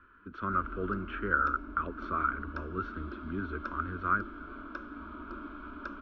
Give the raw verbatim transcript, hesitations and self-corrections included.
It's on a folding chair outside while listening to music on his iPod.